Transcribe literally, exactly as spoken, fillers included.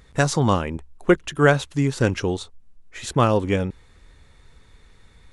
Facile mind, quick to grasp the essentials. She smiled again.